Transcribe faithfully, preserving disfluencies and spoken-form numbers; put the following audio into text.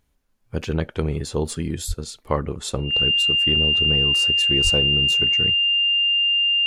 Vaginectomy is also used as part of some types of female-to-male sex reassignment surgery.